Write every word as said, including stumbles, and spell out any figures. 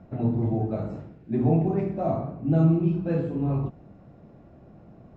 mă provocați. Le vom conecta. N-am nimic personal.